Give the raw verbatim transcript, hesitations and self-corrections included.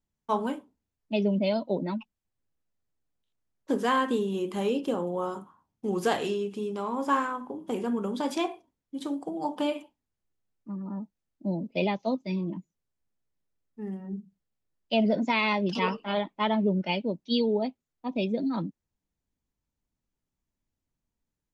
Hồng ấy. Mày dùng thế ổn không? Thực ra thì thấy kiểu ờ, ngủ dậy thì nó ra cũng tẩy ra một đống da chết. Nói chung cũng ok. Ờ, ừ, thế là tốt rồi nhỉ. Ừ. Kem dưỡng da thì tao tao tao đang dùng cái của Q ấy, tao thấy dưỡng ẩm.